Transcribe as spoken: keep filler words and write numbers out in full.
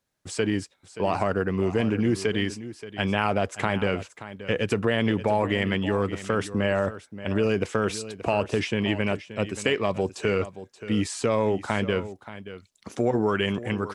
cities, a lot harder to move into new cities. And now that's kind of, it's a brand new ball game, and you're the first mayor and really the first politician, even at, at the state level, to be so kind of forward in, in recruiting